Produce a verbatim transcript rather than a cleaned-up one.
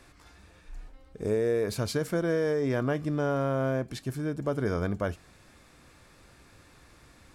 Ε, σας έφερε η ανάγκη να επισκεφτείτε την πατρίδα, δεν υπάρχει?